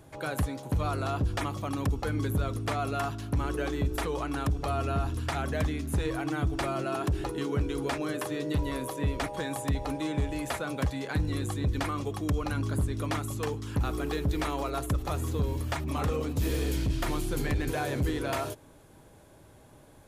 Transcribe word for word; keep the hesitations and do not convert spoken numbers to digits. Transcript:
kazi nkufala mafano kupembeza kubala madalito anakubala adalite anakubala iwe ndi wa mwezi nyenyezi mpenzi kundililisa ngati anyezi ndimango kuona nkasika maso apande ntima wala sapaso malonje monse mene ndayambila